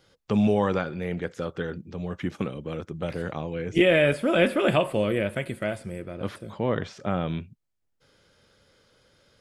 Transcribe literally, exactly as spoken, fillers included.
the more that name gets out there, the more people know about it, the better always. Yeah, it's really, it's really helpful. Yeah. Thank you for asking me about it. Of too. course. Um,